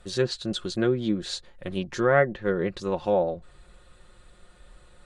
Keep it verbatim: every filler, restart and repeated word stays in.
Resistance was no use, and he dragged her into the hall.